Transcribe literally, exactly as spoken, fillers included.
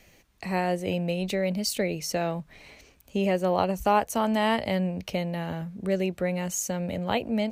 has a major in history. So he has a lot of thoughts on that and can uh, really bring us some enlightenment